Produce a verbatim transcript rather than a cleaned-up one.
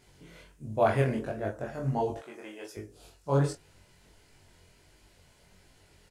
बाहर निकल जाता है माउथ के जरिए से। और इस